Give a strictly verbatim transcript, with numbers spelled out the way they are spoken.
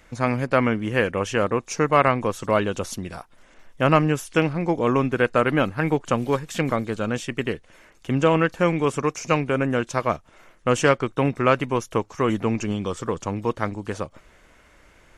정상회담을 위해 러시아로 출발한 것으로 알려졌습니다. 연합뉴스 등 한국 언론들에 따르면 한국 정부 핵심 관계자는 십일 일 김정은을 태운 것으로 추정되는 열차가 러시아 극동 블라디보스토크로 이동 중인 것으로 정부 당국에서